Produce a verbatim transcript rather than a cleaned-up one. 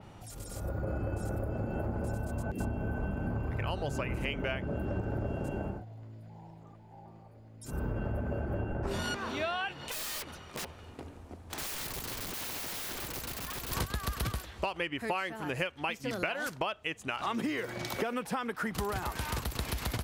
I can almost like hang back. Thought maybe Hurt firing shot. From the hip might be better, alive? But it's not. I'm here. Got no time to creep around.